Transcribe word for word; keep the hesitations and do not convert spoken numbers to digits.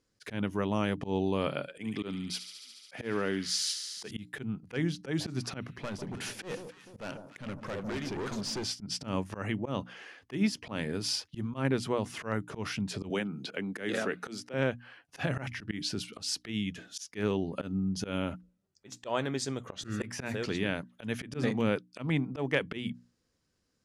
kind of reliable uh, England heroes that you couldn't. Those those are the type of players that would fit that kind of pragmatic, really consistent style very well. These players, you might as well throw caution to the wind and go yeah. for it, because their their attributes are speed, skill, and uh, it's dynamism across the mm, exactly. Field, yeah, and if it doesn't it, work, I mean, they'll get beat